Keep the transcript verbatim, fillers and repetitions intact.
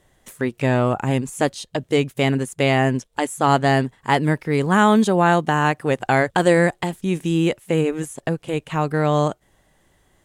Freako. I am such a big fan of this band. I saw them at Mercury Lounge a while back with our other F U V faves, OK Cowgirl.